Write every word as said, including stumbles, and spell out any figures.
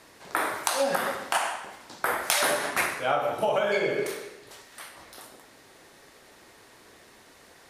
Jawohl!